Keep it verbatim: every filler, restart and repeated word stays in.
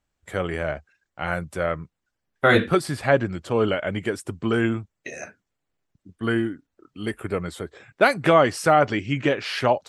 curly hair, and um, Very... he puts his head in the toilet, and he gets the blue, yeah, blue liquid on his face. That guy, sadly, he gets shot